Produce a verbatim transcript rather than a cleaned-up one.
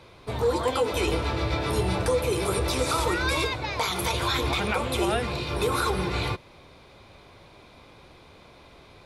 Cuối của câu chuyện, nhưng câu chuyện vẫn chưa có hồi kết. Bạn phải hoàn thành câu chuyện, nếu không